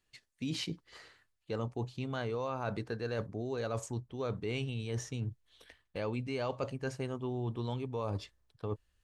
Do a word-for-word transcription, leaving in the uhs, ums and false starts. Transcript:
Fish, que ela é um pouquinho maior, a rabeta dela é boa, ela flutua bem e assim, é o ideal para quem tá saindo do, do longboard.